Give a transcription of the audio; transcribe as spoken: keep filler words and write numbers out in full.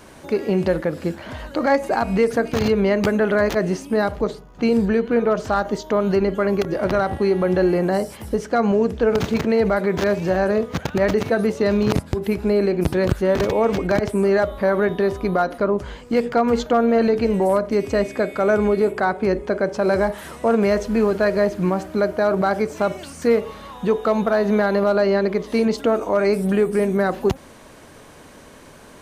के इंटर करके। तो गाइस आप देख सकते हो ये मेन बंडल रहेगा जिसमें आपको तीन ब्लूप्रिंट और सात स्टोन देने पड़ेंगे अगर आपको ये बंडल लेना है। इसका मूड तो ठीक नहीं है, बाकी ड्रेस ज़ाहिर है लेडीज़ का भी सेम ही है, वो ठीक नहीं है लेकिन ड्रेस ज़ाहिर है। और गाइस मेरा फेवरेट ड्रेस की बात करूँ, ये कम स्टोन में है लेकिन बहुत ही अच्छा, इसका कलर मुझे काफ़ी हद तक अच्छा लगा और मैच भी होता है गाइस, मस्त लगता है। और बाकी सबसे जो कम प्राइस में आने वाला है यानी कि तीन स्टोन और एक ब्लूप्रिंट में आपको